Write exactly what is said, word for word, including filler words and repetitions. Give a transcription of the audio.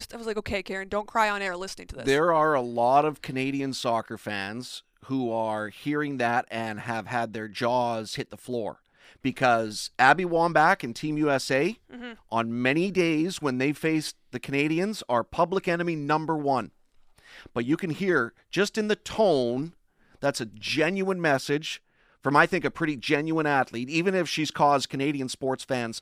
I was like, okay, Karen, don't cry on air listening to this. There are a lot of Canadian soccer fans who are hearing that and have had their jaws hit the floor. Because Abby Wambach and Team U S A, mm-hmm. on many days when they face the Canadians, are public enemy number one. But you can hear, just in the tone, that's a genuine message from, I think, a pretty genuine athlete, even if she's caused Canadian sports fans